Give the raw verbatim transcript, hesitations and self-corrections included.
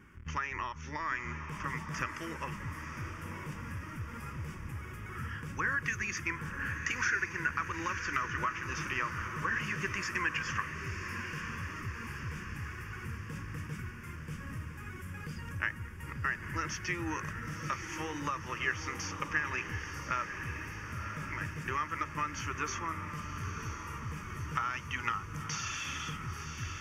Playing offline from Temple of... Where do these... Im Team Shuriken, I would love to know if you're watching this video, where do you get these images from? Alright, alright, let's do a full level here since apparently... Uh, do I have enough funds for this one? I do not.